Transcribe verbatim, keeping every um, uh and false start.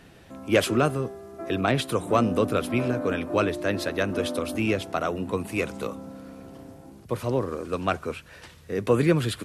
Y a su lado, el maestro Juan Dotras Vila, con el cual está ensayando estos días para un concierto. Por favor, don Marcos, eh, podríamos escuchar.